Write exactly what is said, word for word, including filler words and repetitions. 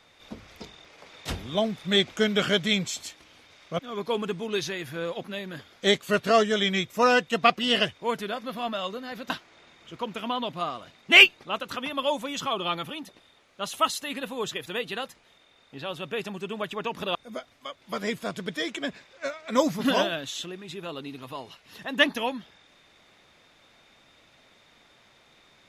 Landmeetkundige dienst. Wat... Nou, we komen de boel eens even opnemen. Ik vertrouw jullie niet. Vooruit je papieren. Hoort u dat, mevrouw Melden? Hij vertrouwt. Ze komt er een man ophalen. Nee, laat het geweer maar over je schouder hangen, vriend. Dat is vast tegen de voorschriften, weet je dat? Je zou eens wat beter moeten doen wat je wordt opgedragen. Wat, wat, wat heeft dat te betekenen? Uh, een overval? Uh, slim is hij wel in ieder geval. En denk erom.